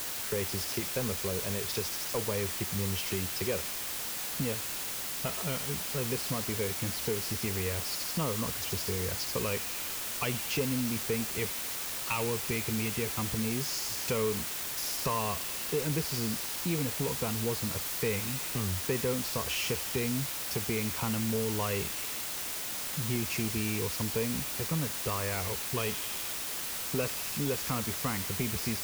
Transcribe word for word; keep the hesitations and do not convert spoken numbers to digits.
creators keep them afloat, and it's just a way of keeping the industry together. Yeah. Uh, uh, this might be very conspiracy theory-esque. No, not conspiracy theory-esque, but like, I genuinely think if our big media companies don't start, and this isn't, even if lockdown wasn't a thing, mm. they don't start shifting to being kind of more like YouTube-y or something, they're gonna die out. Like, let's let's kind of be frank, the B B C's